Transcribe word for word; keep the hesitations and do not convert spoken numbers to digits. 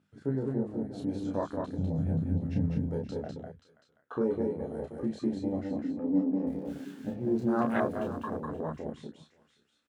Three or four weeks, Missus Rocket into my head, watching the bedtime. Clearly, a pre-season watch, and he was now out of our cock watchers.